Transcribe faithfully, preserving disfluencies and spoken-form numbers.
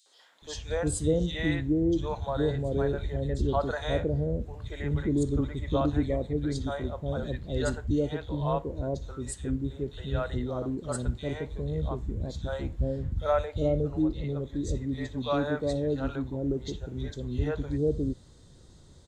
तो स्टूडेंट्स ये जो हमारे फाइनल ईयर के छात्र हैं उनके लिए बड़ी खुशखबरी की बात है कि उनकी परीक्षाएं अब आयोजित की जा सकती हैं। तो आप जल्दी से अपनी तैयारी आरंभ कर सकते हैं क्योंकि आपकी परीक्षाएं कराने की अनुमति अभी दे चुका है। ध्यान रखो परमिशन ले चुकी है। तो